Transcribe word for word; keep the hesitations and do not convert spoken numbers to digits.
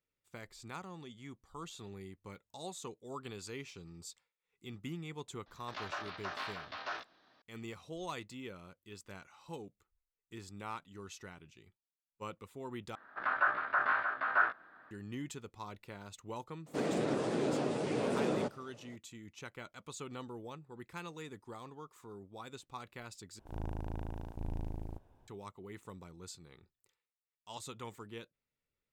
affects not only you personally, but also organizations in being able to accomplish your big thing. And the whole idea is that hope is not your strategy. But before we dive, if you're new to the podcast, welcome. Thanks for joining us. I highly encourage you to check out episode number one, where we kind of lay the groundwork for why this podcast exists to walk away from by listening. Also, don't forget